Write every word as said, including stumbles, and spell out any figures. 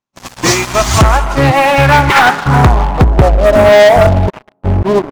बेवफा तेरा हाथों